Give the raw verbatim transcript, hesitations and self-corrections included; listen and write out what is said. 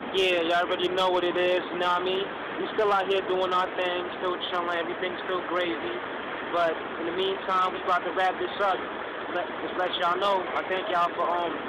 Yeah, you already know what it is, you know what I mean? We still out here doing our thing, still chilling, everything's still gravy. But in the meantime, we about to wrap this up. Let, just let y'all know, I thank y'all for um